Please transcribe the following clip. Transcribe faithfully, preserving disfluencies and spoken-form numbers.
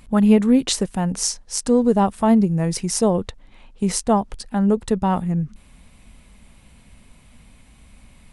When he had reached the fence, still without finding those he sought, he stopped and looked about him.